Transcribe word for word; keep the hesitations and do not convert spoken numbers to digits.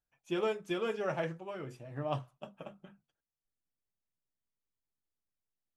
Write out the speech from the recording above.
结论结论就是还是不够有钱是吧？